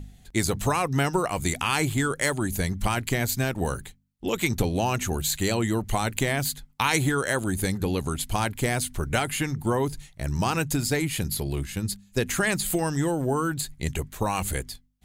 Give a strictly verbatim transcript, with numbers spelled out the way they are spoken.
is a proud member of the I Hear Everything Podcast Network. Looking to launch or scale your podcast? I Hear Everything delivers podcast production, growth, and monetization solutions that transform your words into profit.